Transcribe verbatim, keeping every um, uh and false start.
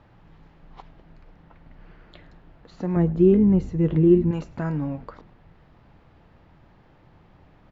Самодельный сверлильный станок.